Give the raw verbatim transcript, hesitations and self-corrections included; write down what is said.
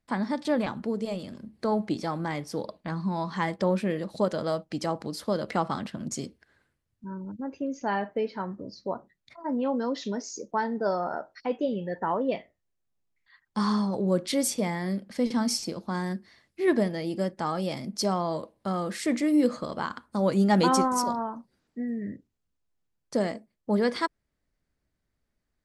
反正他这两部电影都比较卖座，然后还都是获得了比较不错的票房成绩。嗯，那听起来非常不错。那你有没有什么喜欢的拍电影的导演？啊，我之前非常喜欢日本的一个导演叫呃是枝裕和吧，那我应该没记错。哦，嗯，对，我觉得他